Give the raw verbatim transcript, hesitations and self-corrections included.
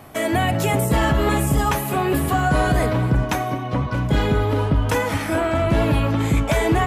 And I can't stop myself from falling.